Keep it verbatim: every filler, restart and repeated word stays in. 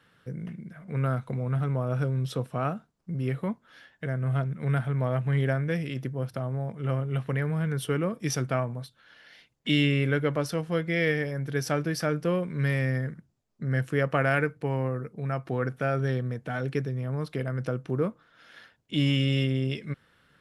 en unas, como unas almohadas de un sofá viejo. Eran unas, unas almohadas muy grandes y tipo estábamos, lo- los poníamos en el suelo y saltábamos. Y lo que pasó fue que entre salto y salto me, me fui a parar por una puerta de metal que teníamos, que era metal puro. Y